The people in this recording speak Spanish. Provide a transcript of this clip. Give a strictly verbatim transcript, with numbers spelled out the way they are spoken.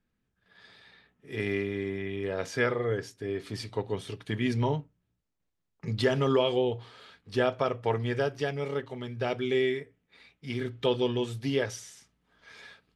eh, hacer este físico-constructivismo. Ya no lo hago, ya par- por mi edad ya no es recomendable ir todos los días,